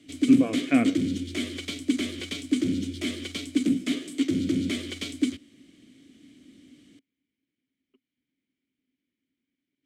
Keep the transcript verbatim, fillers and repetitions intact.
البعض حالا.